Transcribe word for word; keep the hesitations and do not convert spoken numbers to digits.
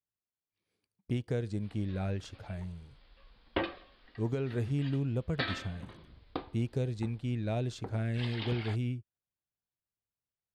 पीकर जिनकी लाल शिखाएं उगल रही लू लपट दिशाएं, पीकर जिनकी लाल शिखाएं उगल रही